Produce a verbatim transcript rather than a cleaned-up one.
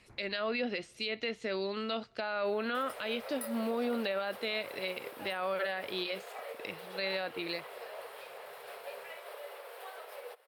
en audios de siete segundos cada uno. Ahí esto es muy un debate de, de ahora y es, es re debatible.